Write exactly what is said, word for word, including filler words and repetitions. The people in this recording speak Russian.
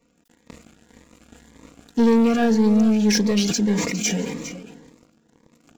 Я ни разу не вижу даже тебя включали.